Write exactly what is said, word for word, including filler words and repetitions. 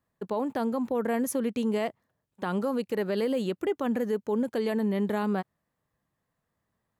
பவுன் தங்கம் போடுறேன்னு சொல்லிட்டீங்க. தங்கம் விக்கிற விலையில எப்படி பண்றது பொண்ணு கல்யாணம் நின்றாம?